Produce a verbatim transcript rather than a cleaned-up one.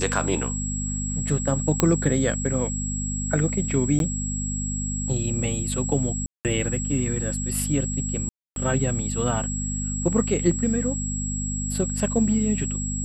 de camino. Yo tampoco lo creía, pero algo que yo vi y me hizo como creer de que de verdad esto es cierto y que más rabia me hizo dar fue porque el primero so- sacó un video en YouTube